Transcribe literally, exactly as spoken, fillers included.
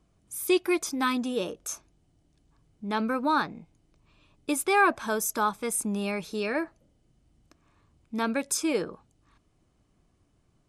Secret ninety-eight. Number one. Is there a post office near here? Number two.